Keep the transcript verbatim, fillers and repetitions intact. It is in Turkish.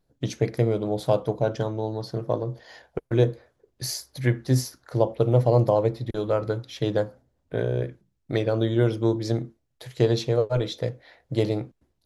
Hiç beklemiyordum o saatte o kadar canlı olmasını falan. Böyle striptiz klaplarına falan davet ediyorlardı şeyden. Ee, meydanda yürüyoruz. Bu bizim Türkiye'de şey var ya işte gelin